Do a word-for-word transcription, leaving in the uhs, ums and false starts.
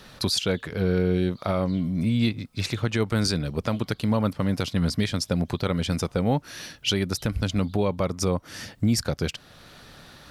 Tustrzek, a i, jeśli chodzi o benzynę, bo tam był taki moment, pamiętasz, nie wiem, z miesiąc temu, półtora miesiąca temu, że jej dostępność no, była bardzo niska, to jeszcze